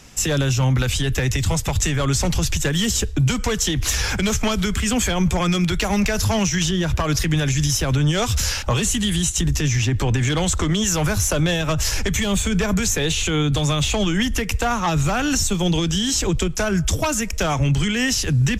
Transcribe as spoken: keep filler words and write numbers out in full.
C'est à la jambe. La fillette a été transportée vers le centre hospitalier de Poitiers. Neuf mois de prison ferme pour un homme de quarante-quatre ans jugé hier par le tribunal judiciaire de Niort. Récidiviste, il était jugé pour des violences commises envers sa mère. Et puis un feu d'herbe sèche dans un champ de huit hectares à Val ce vendredi. Au total, trois hectares ont brûlé. Des